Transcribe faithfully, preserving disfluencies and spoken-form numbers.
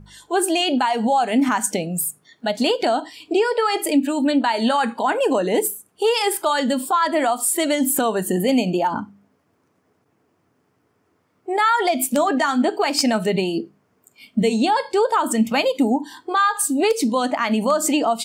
was laid by Warren Hastings. But later, due to its improvement by Lord Cornwallis, he is called the father of civil services in India. Now let's note down the question of the day. The year two thousand twenty-two marks which birth anniversary of